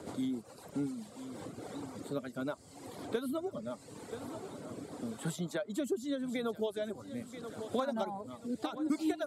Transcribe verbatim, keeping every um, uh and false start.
いい。うん。いい。そんな感じかな。大体そんなもんかな。うん、初心者。一応初心者向けの講座やね、これね。他なんかあるかな。あ、吹き方